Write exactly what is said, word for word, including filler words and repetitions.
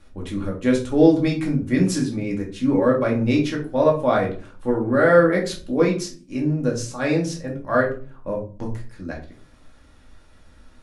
What you have just told me convinces me that you are by nature qualified for rare exploits in the science and art of book collecting.